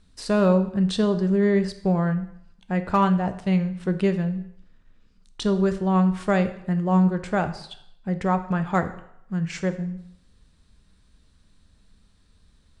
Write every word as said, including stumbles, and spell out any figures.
So, until delirious born, I con that thing forgiven, till with long fright and longer trust I drop my heart unshriven.